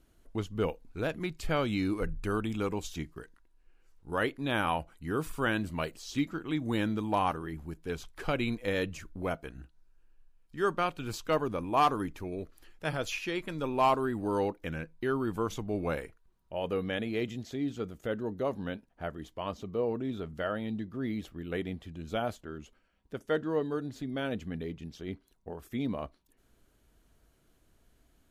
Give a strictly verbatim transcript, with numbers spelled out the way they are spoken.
was built. Let me tell you a dirty little secret. Right now, your friends might secretly win the lottery with this cutting-edge weapon. You're about to discover the lottery tool that has shaken the lottery world in an irreversible way. Although many agencies of the federal government have responsibilities of varying degrees relating to disasters, the Federal Emergency Management Agency, or FEMA,